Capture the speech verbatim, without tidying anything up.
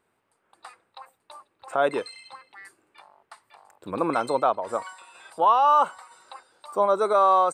差一点，怎么那么难中大宝藏？哇，中了这个